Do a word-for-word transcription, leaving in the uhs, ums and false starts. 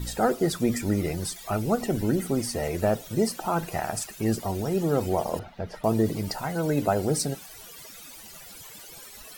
To start this week's readings, I want to briefly say that this podcast is a labor of love that's funded entirely by listeners.